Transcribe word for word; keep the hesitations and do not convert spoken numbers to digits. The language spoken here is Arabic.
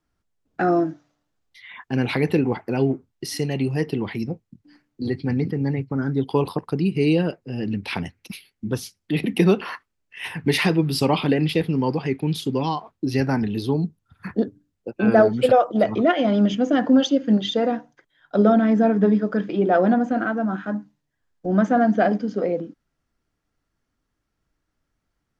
اه. انا الحاجات الوح... لو السيناريوهات الوحيده اللي اتمنيت ان انا يكون عندي القوه الخارقه دي هي آه، الامتحانات. بس غير كده مش حابب بصراحه، لان شايف ان الموضوع هيكون صداع زياده عن اللزوم. لو آه، في مش عارف الع... لا, بصراحه. لا يعني مش مثلا اكون ماشيه في الشارع، الله انا عايزه اعرف ده بيفكر في ايه. لو انا مثلا قاعده مع حد ومثلا سالته سؤال